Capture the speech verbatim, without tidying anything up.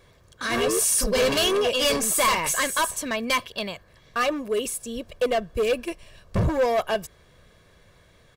I'm, I'm swimming in sex. I'm up to my neck in it. I'm waist deep in a big pool of